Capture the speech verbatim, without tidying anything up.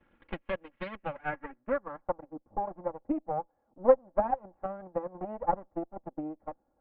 could set an example as a giver, somebody who pours into other people, wouldn't that in turn then lead other people to be